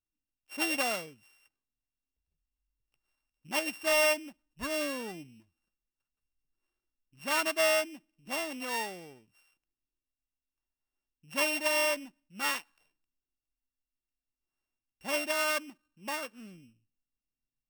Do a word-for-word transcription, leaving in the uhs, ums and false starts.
Peters. Mason Broom. Jonathan Daniels. Jaden Mack. Tatum Martin.